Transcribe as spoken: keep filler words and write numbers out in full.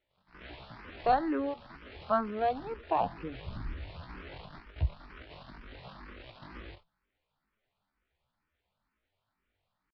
Салют, позвони папе.